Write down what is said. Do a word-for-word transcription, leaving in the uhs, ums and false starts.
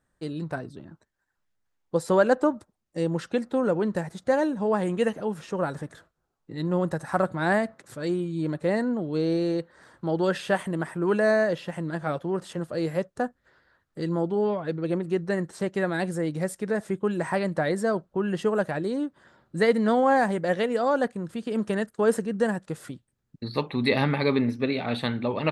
اللي انت عايزه يعني. بص هو اللابتوب آه، مشكلته لو انت هتشتغل هو هينجدك قوي في الشغل على فكره، لانه انت هتتحرك معاك في اي مكان، وموضوع الشحن محلوله، الشاحن معاك على طول تشحنه في اي حته. الموضوع بيبقى جميل جدا، انت شايل كده معاك زي جهاز كده فيه كل حاجه انت عايزها وكل شغلك عليه. زائد ان هو هيبقى غالي اه، لكن فيه امكانيات كويسه جدا هتكفيه. بالظبط، ودي اهم حاجه بالنسبه لي، عشان لو انا